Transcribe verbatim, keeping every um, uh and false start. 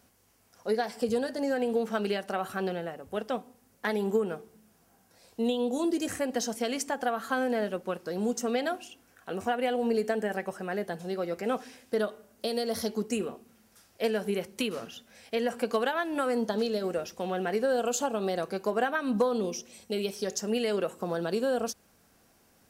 Oiga, es que yo no he tenido a ningún familiar trabajando en el aeropuerto. A ninguno. Ningún dirigente socialista ha trabajado en el aeropuerto, y mucho menos, a lo mejor habría algún militante de recoge maletas, no digo yo que no, pero en el Ejecutivo, en los directivos, en los que cobraban noventa mil euros, como el marido de Rosa Romero, que cobraban bonus de dieciocho mil euros, como el marido de Rosa